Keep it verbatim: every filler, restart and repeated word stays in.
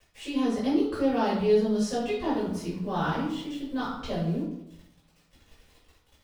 If she has any queer ideas on the subject, I don't see why she should not tell you.